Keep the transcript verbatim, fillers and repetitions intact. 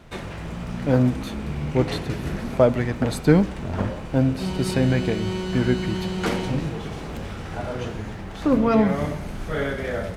and what the fabricate must do, uh-huh. and the same again, you repeat. So well,